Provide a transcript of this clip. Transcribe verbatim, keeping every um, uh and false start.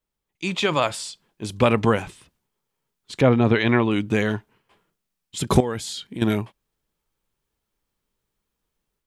Each of us is but a breath. It's got another interlude there. It's the chorus, you know.